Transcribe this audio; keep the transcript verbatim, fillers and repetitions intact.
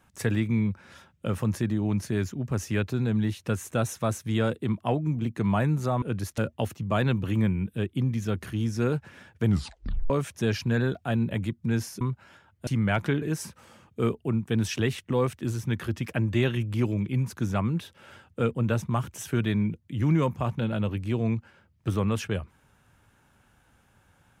Zerlegen von C D U und C S U passierte, nämlich dass das, was wir im Augenblick gemeinsam auf die Beine bringen in dieser Krise, wenn es läuft, sehr schnell ein Ergebnis Team Merkel ist. Und wenn es schlecht läuft, ist es eine Kritik an der Regierung insgesamt. Und das macht es für den Juniorpartner in einer Regierung besonders schwer.